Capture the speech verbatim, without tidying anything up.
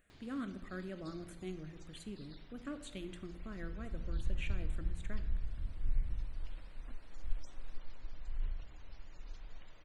Beyond, the party along with Spangler had proceeded, without staying to inquire why the horse had shied from his track.